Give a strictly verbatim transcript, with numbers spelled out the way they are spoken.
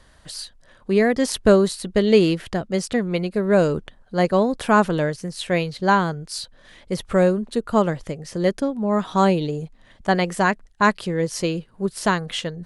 We are disposed to believe that Mister Minnigerode, like all travellers in strange lands, is prone to colour things a little more highly than exact accuracy would sanction.